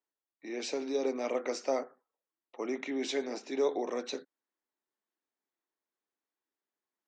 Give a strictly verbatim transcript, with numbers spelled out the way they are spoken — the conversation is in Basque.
Ihesaldiaren arrakasta poliki bezain astiro urratsak